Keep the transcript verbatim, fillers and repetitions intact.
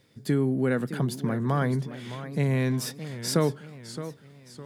do whatever comes to my mind. And so